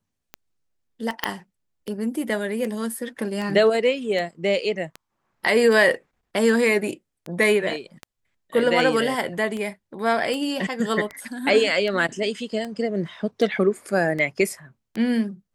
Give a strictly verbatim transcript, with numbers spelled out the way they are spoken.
لا يا بنتي، دورية اللي هو سيركل يعني. دورية، دائرة. ايوه، ايوه هي دي دايرة. هي كل مرة بقول دايرة. لها دارية، بقى اي حاجة غلط. اي اي ما هتلاقي في كلام كده بنحط الحروف آه، نعكسها. امم